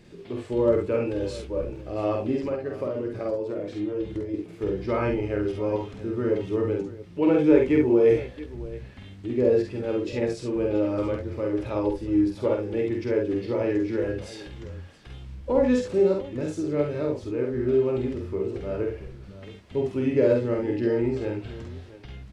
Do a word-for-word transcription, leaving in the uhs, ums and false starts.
Before I've done this one. Um, these microfiber towels are actually really great for drying your hair as well. They're very absorbent. When I do that giveaway, you guys can have a chance to win a microfiber towel to use to either make your dreads or dry your dreads. Or just clean up messes around the house, whatever you really want to use it for, doesn't matter. Hopefully you guys are on your journeys and